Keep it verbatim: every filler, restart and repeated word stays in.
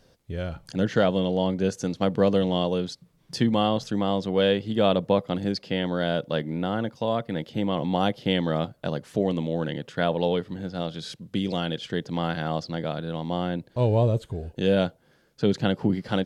Yeah. And they're traveling a long distance. My brother-in-law lives two miles, three miles away. He got a buck on his camera at like nine o'clock, and it came out on my camera at like four in the morning. It traveled all the way from his house, just beeline it straight to my house, and I got it on mine. Oh, wow, that's cool. Yeah. So it was kind of cool. You kind of